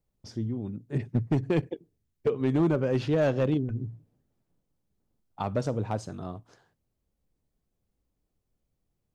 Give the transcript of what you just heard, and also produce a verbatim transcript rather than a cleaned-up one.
مصريون يؤمنون بأشياء غريبة. عباس أبو الحسن، اه.